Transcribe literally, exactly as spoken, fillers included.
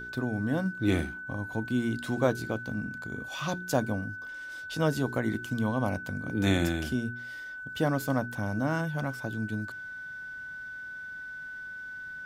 들어오면 예. 어, 거기 두 가지가 어떤 그 화합 작용, 시너지 효과를 일으키는 경우가 많았던 것 같아요. 네. 특히 피아노 소나타나 현악 사중주는